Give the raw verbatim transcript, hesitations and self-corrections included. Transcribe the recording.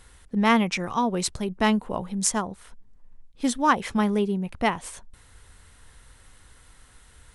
The manager always played Banquo himself. His wife, my Lady Macbeth.